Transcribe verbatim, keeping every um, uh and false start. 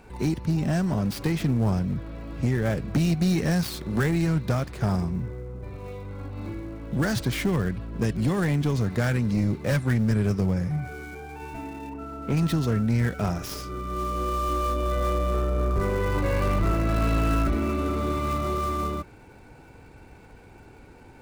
eight p m on Station one, here at b b s radio dot com. Rest assured that your angels are guiding you every minute of the way. Angels are near us.